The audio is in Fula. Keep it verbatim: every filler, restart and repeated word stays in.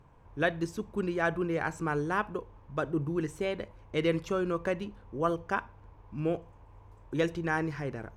ladde sukkude yaadude e asman laaɓɗo baɗɗo duule seeɗa eɗen coyno kadi wolka mo yaltinani haydara